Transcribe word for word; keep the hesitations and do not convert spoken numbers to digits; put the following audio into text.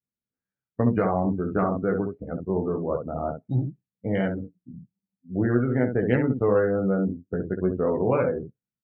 from John's or John's that were canceled or whatnot. Mm-hmm. And we were just going to take inventory and then basically throw it away.